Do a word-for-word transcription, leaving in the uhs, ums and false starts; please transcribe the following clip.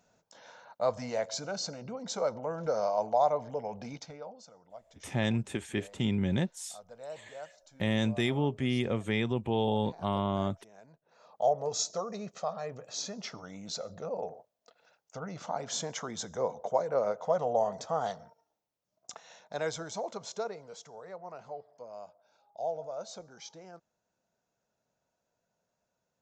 of the Exodus, and in doing so, I've learned a, a lot of little details that I would like to share ten to fifteen minutes, uh, that add depth to, and they will be available uh, almost thirty-five centuries ago. thirty-five centuries ago, quite a quite a long time. And as a result of studying the story, I want to help uh, all of us understand